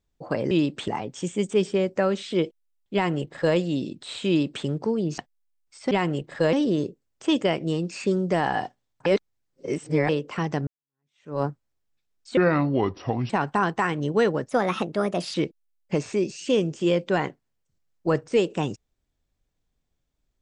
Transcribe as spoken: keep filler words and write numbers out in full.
回来，其实这些都是让你可以去评估一下，所以让你可以这个年轻的对他的说，虽然我从小到大你为我做了很多的事，可是现阶段我最感